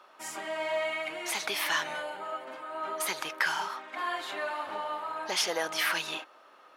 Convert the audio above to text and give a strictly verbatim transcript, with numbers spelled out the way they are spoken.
Celle des femmes, celle des corps, la chaleur du foyer.